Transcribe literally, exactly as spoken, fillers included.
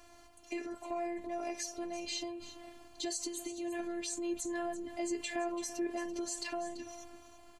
It required no explanation, just as the universe needs none as it travels through endless time.